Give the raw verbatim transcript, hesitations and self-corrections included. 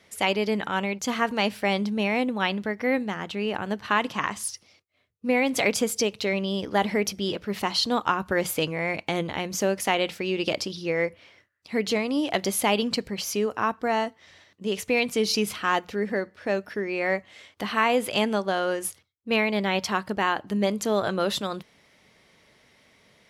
Excited and honored to have my friend Maren Weinberger-Madry on the podcast. Maren's artistic journey led her to be a professional opera singer, and I'm so excited for you to get to hear her journey of deciding to pursue opera, the experiences she's had through her pro career, the highs and the lows. Maren and I talk about the mental, emotional,